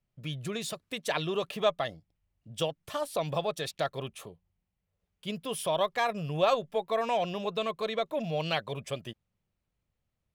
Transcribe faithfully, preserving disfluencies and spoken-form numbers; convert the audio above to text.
ବିଜୁଳି ଶକ୍ତି ଚାଲୁ ରଖିବା ପାଇଁ ଯଥାସମ୍ଭବ ଚେଷ୍ଟା କରୁଛୁ, କିନ୍ତୁ ସରକାର ନୂଆ ଉପକରଣ ଅନୁମୋଦନ କରିବାକୁ ମନା କରୁଛନ୍ତି।